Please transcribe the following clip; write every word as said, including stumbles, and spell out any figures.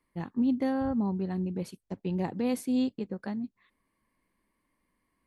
nggak middle, mau bilang di basic tapi nggak basic gitu kan.